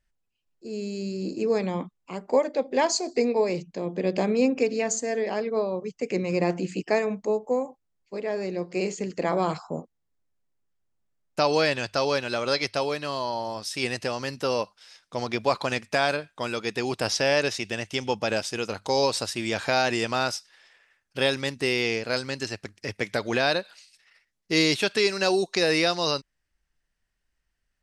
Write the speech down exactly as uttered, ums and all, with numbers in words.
Y, y bueno, a corto plazo tengo esto, pero también quería hacer algo, viste, que me gratificara un poco fuera de lo que es el trabajo. Está bueno, está bueno. La verdad que está bueno, sí, en este momento como que puedas conectar con lo que te gusta hacer, si tenés tiempo para hacer otras cosas y viajar y demás. Realmente, realmente es espe- espectacular. Eh, yo estoy en una búsqueda, digamos,